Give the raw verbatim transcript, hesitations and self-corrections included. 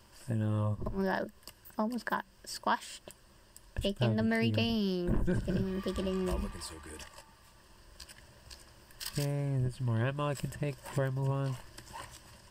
I know. Oh my god, almost got squashed. Taking the Murray Jane. Getting, getting. Not looking so good. Okay, there's more ammo I can take before I move on.